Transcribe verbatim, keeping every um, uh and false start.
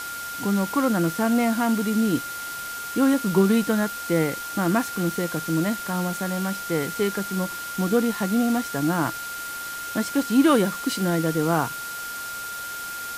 このコロナのさんねんはんぶりにようやくご類となって、まあ、マスクの生活もね緩和されまして生活も戻り始めましたが、まあ、しかし医療や福祉の間では